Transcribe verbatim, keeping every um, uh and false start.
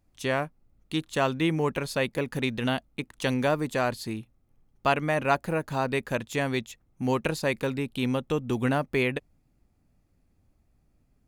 ਚ ਕੀ ਚੱਲਦੀ ਮੋਟਰ-ਸਾਈਕਲ ਖ਼ਰੀਦਣਾ ਇੱਕ ਚੰਗਾ ਵਿਚਾਰ ਸੀ, ਪਰ ਮੈਂ ਰੱਖ ਰਖਾਅ ਦੇ ਖ਼ਰਚਿਆਂ ਵਿੱਚ ਮੋਟਰ ਸਾਈਕਲ ਦੀ ਕੀਮਤ ਤੋਂ ਦੁੱਗਣਾ ਪੇਡ